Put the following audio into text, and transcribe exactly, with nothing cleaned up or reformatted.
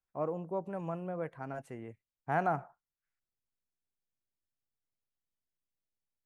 और उनको अपने मन में बैठाना चाहिए, है ना।